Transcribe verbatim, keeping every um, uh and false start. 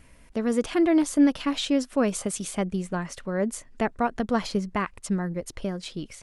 There was a tenderness in the cashier's voice as he said these last words that brought the blushes back to Margaret's pale cheeks.